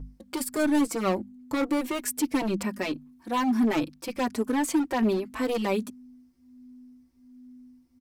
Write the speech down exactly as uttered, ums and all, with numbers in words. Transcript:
छत्तीसगढ़ रायजोआव कर्वेभेक्स टिकानि थाखाय रां होनाय टिका थुग्रा सेन्टारनि फारिलाइ